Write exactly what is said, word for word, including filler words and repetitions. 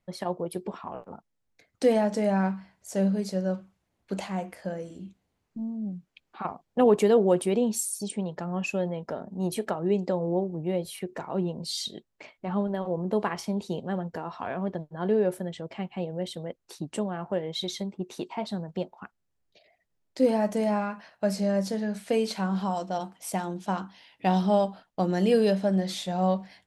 效果就不好了。对呀，对呀，所以会觉得不太可以。嗯，好，那我觉得我决定吸取你刚刚说的那个，你去搞运动，我五月去搞饮食，然后呢，我们都把身体慢慢搞好，然后等到六月份的时候，看看有没有什么体重啊，或者是身体体态上的变化。对呀，对呀，我觉得这是非常好的想法。然后我们六月份的时候